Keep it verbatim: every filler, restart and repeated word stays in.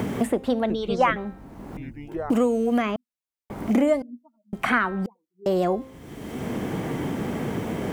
หนังสือพิมพ์วันนี้หรือยังรู้ไหมเรื่องข่าวใหญ่แล้ว